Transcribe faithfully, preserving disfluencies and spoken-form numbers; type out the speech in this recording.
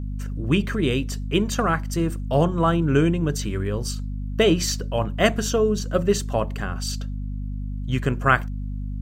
we create interactive online learning materials based on episodes of this podcast. You can practice